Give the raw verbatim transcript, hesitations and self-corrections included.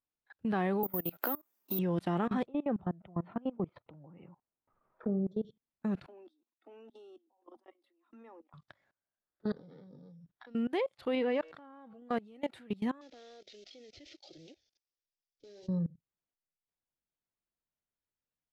근데 알고 보니까 이 여자랑 한 일 년 반 동안 사귀고 있었던 거예요. 동기? 네, 동기. 동기 여자애 중에 한 명이랑. 응, 응, 응. 근데 저희가 약간 뭔가 얘네 둘 이상하다 눈치는 챘었거든요? 응.